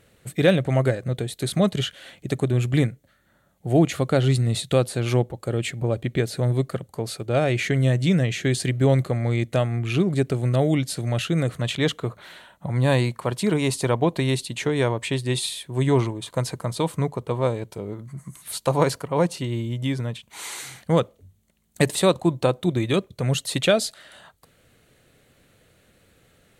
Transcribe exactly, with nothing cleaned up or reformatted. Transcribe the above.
И реально помогает. Ну, то есть ты смотришь и такой думаешь, блин, у чувака жизненная ситуация жопа, короче, была пипец, и он выкарабкался, да, еще не один, а еще и с ребенком, и там жил где-то на улице, в машинах, в ночлежках. А у меня и квартира есть, и работа есть, и что я вообще здесь выеживаюсь? В конце концов, ну-ка, давай, это, вставай с кровати и иди, значит. Вот. Это все откуда-то оттуда идет, потому что сейчас